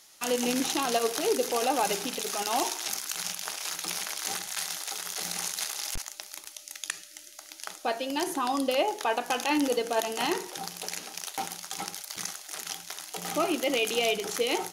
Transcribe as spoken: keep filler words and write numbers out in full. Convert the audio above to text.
நாலு நிமிஷம் அளவுக்கு இது போல் வதக்கிட்டு இருக்கணும். பார்த்திங்கன்னா சவுண்டு படப்பட்டாங்குது பாருங்கள். இப்போ இது ரெடி ஆயிடுச்சு.